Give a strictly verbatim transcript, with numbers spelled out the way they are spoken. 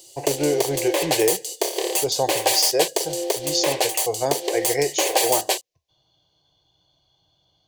trente-deux rue de Hulay, soixante-dix-sept huit cent quatre-vingts Agré-sur-Loing.